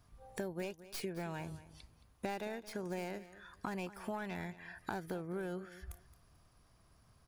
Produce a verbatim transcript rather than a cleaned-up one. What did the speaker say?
the wick to ruin. Better to live on a corner of the roof